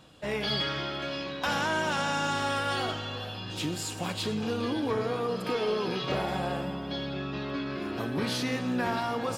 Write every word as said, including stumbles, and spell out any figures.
Just watching the world go by. I'm wishing I was